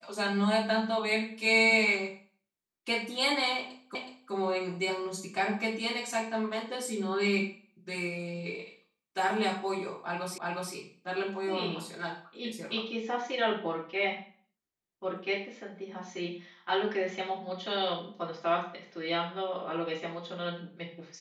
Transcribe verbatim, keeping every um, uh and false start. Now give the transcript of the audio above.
O sea, no de tanto ver qué qué tiene, como en diagnosticar qué tiene exactamente, sino de de darle apoyo, algo así algo así, darle apoyo Sí, emocional, por así y y decirlo. quizás ir al porqué. ¿Por qué te sentís así? Algo que decíamos mucho cuando estabas estudiando, algo que decía mucho uno de mis profesores